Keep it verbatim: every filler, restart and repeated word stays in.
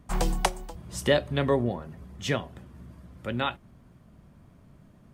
Step number one, jump, but not